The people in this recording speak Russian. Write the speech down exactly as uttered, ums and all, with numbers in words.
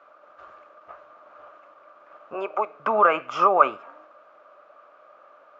Не будь дурой, Джой!